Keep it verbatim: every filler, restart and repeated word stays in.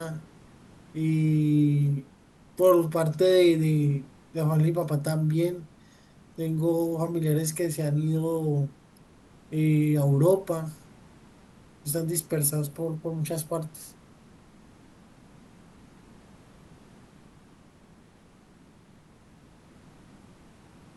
Y por parte de, de la familia de mi papá también, tengo familiares que se han ido eh, a Europa, están dispersados por, por muchas partes.